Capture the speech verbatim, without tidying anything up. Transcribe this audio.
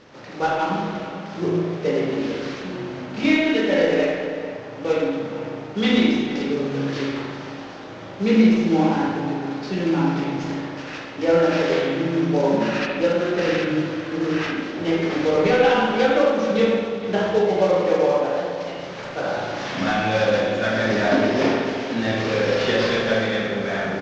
ma am lu télé bi génn de télé rek doy ministre te yow la dëkk ministre moo ànd suñu maam ministre yàlla na télé bi ñu borom yàlla na télé bi ñu nekk borom yàlla am yàlla ko fi ñëpp ndax kooku borom te boo la voilà. maa ngi Zakaria nekk chef de cabinet